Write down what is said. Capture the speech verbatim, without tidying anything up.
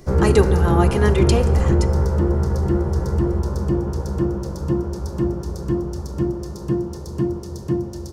I don't know how I can undertake that.